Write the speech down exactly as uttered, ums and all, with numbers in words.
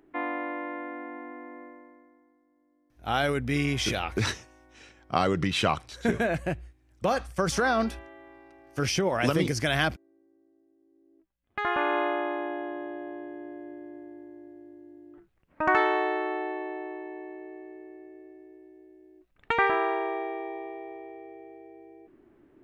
I would be shocked. I would be shocked, too. But first round, for sure, I Let think me... it's going to happen.